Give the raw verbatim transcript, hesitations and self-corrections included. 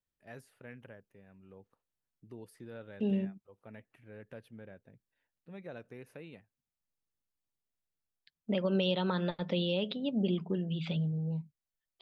As friend रहते हैं हम लोग, दोस्ती तरह रहते हैं हम्म। हम लोग, कनेक्टेड रहते, टच में रहते हैं। तुम्हें क्या लगता है, ये सही है? देखो, मेरा मानना तो ये है कि ये बिल्कुल भी सही नहीं है।